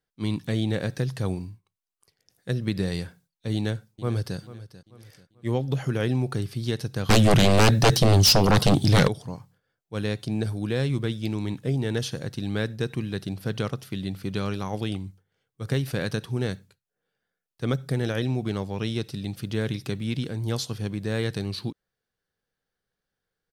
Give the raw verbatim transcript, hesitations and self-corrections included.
من أين أتى الكون؟ البداية: أين ومتى؟ يوضح العلم كيفية تغير المادة من صورة إلى أخرى، ولكنه لا يبين من أين نشأت المادة التي انفجرت في الانفجار العظيم، وكيف أتت هناك. تمكن العلم بنظرية الانفجار الكبير أن يصف بداية نشوء